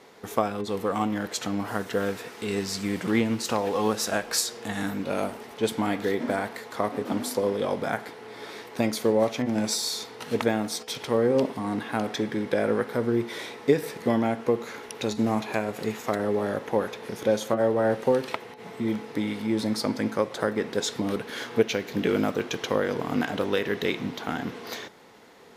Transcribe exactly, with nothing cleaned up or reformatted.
files over on your external hard drive is you'd reinstall O S X and uh, just migrate back, copy them slowly all back. Thanks for watching this advanced tutorial on how to do data recovery if your MacBook does not have a FireWire port. If it has FireWire port, you'd be using something called target disk mode, which I can do another tutorial on at a later date and time.